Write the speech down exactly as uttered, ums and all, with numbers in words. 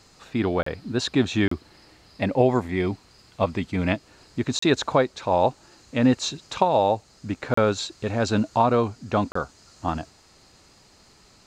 feet away. This gives you an overview of the unit. You can see it's quite tall, and it's tall because it has an auto dunker on it.